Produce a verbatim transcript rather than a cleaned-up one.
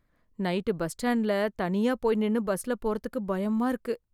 Night bus ஸ்டாண்ட்ல தனியா போய் நின்னு பஸ்ல போறதுக்கு பயமா இருக்கு.